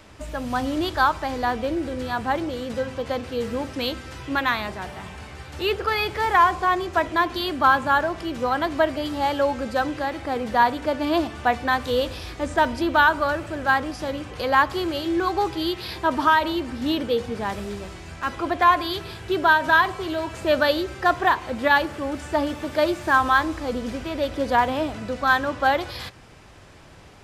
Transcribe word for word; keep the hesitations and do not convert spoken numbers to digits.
इस महीने का पहला दिन दुनिया भर में ईद उल फितर के रूप में मनाया जाता है। ईद को लेकर राजधानी पटना के बाजारों की रौनक बढ़ गई है। लोग जमकर खरीदारी कर रहे हैं। पटना के सब्जी बाग और फुलवारी शरीफ इलाके में लोगों की भारी भीड़ देखी जा रही है। आपको बता दें कि बाजार से लोग सेवई, कपड़ा, ड्राई फ्रूट सहित कई सामान खरीदते देखे जा रहे हैं। दुकानों पर